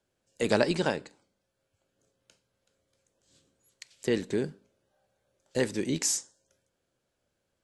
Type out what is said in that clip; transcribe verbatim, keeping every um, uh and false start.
égale à y. Tel que f de x